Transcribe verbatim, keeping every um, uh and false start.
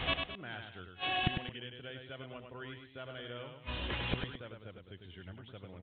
the master. If you want to get in today, seven one three, seven eight zero, three seven seven six is your number, seven one three